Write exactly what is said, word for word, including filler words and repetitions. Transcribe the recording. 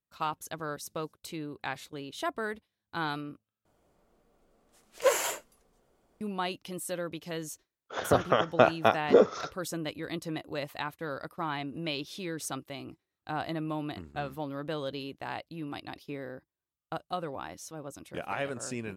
cops ever spoke to Ashley Shepard, um, you might consider, because some people believe that a person that you're intimate with after a crime may hear something uh, in a moment mm-hmm. of vulnerability that you might not hear uh, otherwise. So I wasn't sure. Yeah, I haven't ever... seen an